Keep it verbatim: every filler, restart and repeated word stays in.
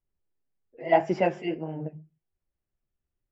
É assistir a segunda.